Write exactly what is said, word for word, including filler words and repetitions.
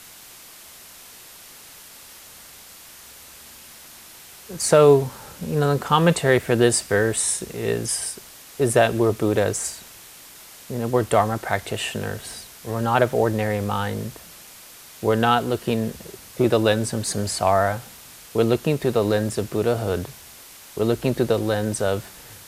So, you know, the commentary for this verse is is that we're Buddhas. You know, we're Dharma practitioners. We're not of ordinary mind. We're not looking through the lens of samsara. We're looking through the lens of Buddhahood. We're looking through the lens of